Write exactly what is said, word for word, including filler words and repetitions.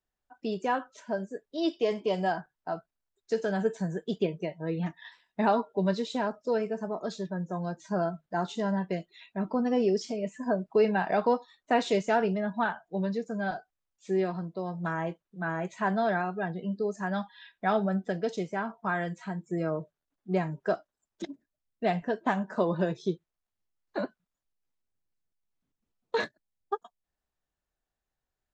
比较城市一点点的，呃，就真的是城市一点点而已哈。然后我们就需要坐一个差不多二十分钟的车，然后去到那边，然后过那个油钱也是很贵嘛。然后在学校里面的话，我们就真的只有很多马来马来餐哦，然后不然就印度餐哦，然后我们整个学校华人餐只有两个两个档口而已。